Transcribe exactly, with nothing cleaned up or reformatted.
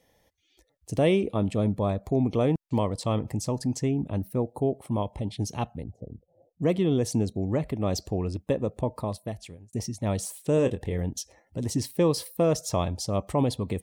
Today, I'm joined by Paul McGlone from our retirement consulting team and Phil Cork from our pensions admin team. Regular listeners will recognise Paul as a bit of a podcast veteran. This is now his third appearance, but this is Phil's first time, so I promise we'll give